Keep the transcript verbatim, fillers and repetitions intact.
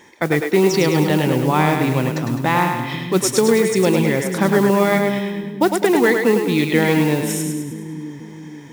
Are there things we haven't done in a while that you want to come back? What stories do you want to hear us cover more? What's been working for you during this